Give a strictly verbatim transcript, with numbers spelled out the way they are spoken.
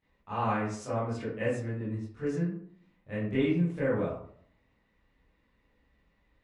I saw Mister Esmond in his prison, and bade him farewell.